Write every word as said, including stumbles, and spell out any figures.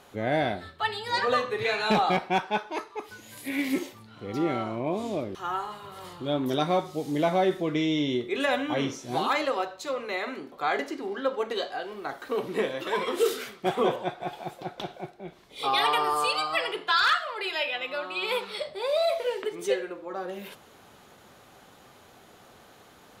அப்ப நீங்க உங்களுக்கு தெரியாதா? தெரியும். இந்த மிளகா மிளகாய் பொடி இல்ல வாயில வச்ச உடனே கடிச்சிட்டு உள்ள போட்டு நக்கற உடனே எனக்கு அந்த சிரிப்பு எனக்கு தாங்க முடியல. எனக்கு அப்படியே இங்க போடாதே.